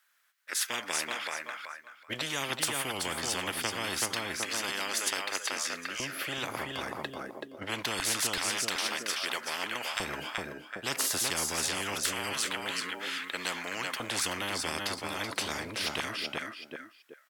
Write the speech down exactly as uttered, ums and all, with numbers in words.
Es war Weihnachten. Wie die Jahre zuvor war die Sonne verreist. In dieser Jahreszeit hatte sie nie viel Arbeit. Im Winter ist es kalt, da scheint es weder warm noch hell. Letztes Jahr war sie jedoch zu Hause geblieben, denn der Mond und die Sonne erwarteten einen kleinen Stern.